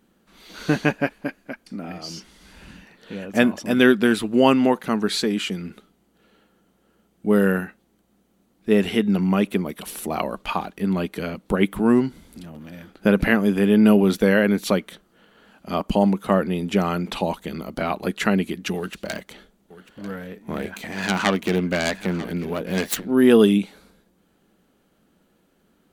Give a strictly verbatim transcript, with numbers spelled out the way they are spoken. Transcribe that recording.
Nice. Um, yeah, that's and awesome. and there there's one more conversation where they had hidden a mic in like a flower pot in like a break room. Oh man! That apparently they didn't know was there, and it's like uh, Paul McCartney and John talking about like trying to get George back, right? Like yeah. how to get him back and, and what, and it's really